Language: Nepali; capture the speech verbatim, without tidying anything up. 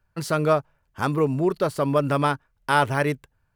सँग हाम्रो मूर्त सम्बन्धमा आधारित